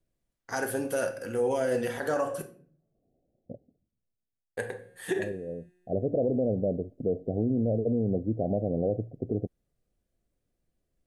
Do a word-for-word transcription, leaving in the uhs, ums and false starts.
عارف انت اللي هو يعني حاجة راقية. ايوه ايوه، على فكره برضه انا ب- بت- بيستهويني ان انا اغاني المزيكا عامه، اللي هو فكره